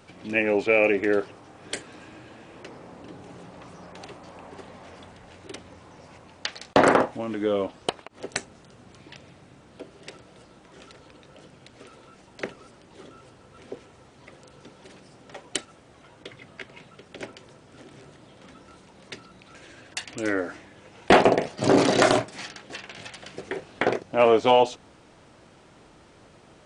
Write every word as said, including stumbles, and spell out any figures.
nails out of here. One to go. There. Now there's also